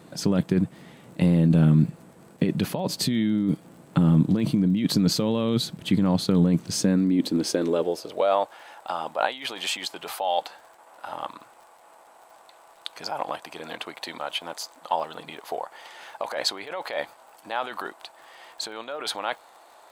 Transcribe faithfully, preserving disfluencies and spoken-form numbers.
selected, and um, it defaults to um, linking the mutes and the solos, but you can also link the send mutes and the send levels as well. Uh, but I usually just use the default because um, I don't like to get in there and tweak too much, and that's all I really need it for. Okay, so we hit OK. Now they're grouped. So you'll notice when I